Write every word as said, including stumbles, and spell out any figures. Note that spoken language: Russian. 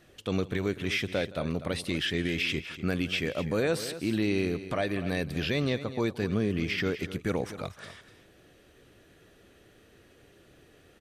что мы привыкли считать там, ну, простейшие вещи, наличие а бэ эс или правильное движение какое-то, ну, или еще экипировка.